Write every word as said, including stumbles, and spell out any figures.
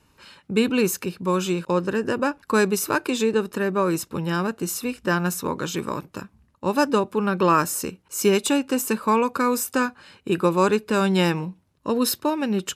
biblijskih Božjih odredaba koje bi svaki Židov trebao ispunjavati svih dana svoga života. Ova dopuna glasi: sjećajte se holokausta i govorite o njemu. Ovu spomeničku